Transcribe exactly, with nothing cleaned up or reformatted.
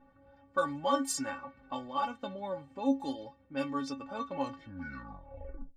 For months now, a lot of the more vocal members of the Pokemon community